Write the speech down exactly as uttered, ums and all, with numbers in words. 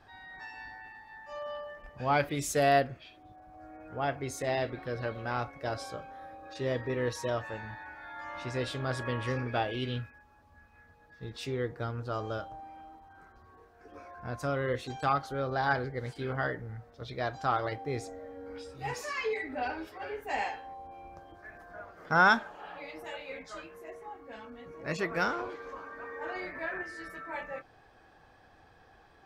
Wifey sad. Wifey sad because her mouth got so. She had bit herself and she said she must have been dreaming about eating. She chewed her gums all up. I told her if she talks real loud, it's gonna keep hurting. So she gotta talk like this. That's not your gums. What is that? Huh? Your inside of your cheeks. That's not gum. Is it? That's your gum? I thought your gum is just a part that.